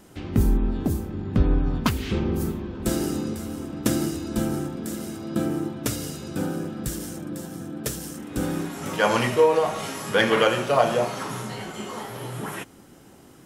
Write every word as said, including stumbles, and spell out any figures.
Mi chiamo Nicola, vengo dall'Italia.